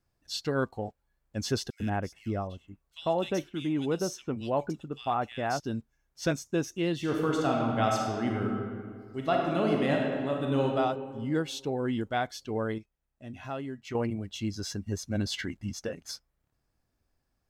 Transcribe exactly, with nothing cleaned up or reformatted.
historical and systematic theology. Paul, thanks for being with us and welcome to the podcast. And since this is your first time on Gospel Reaver, we'd like to know you, man. We'd love to know about your story, your backstory, and how you're joining with Jesus in his ministry these days.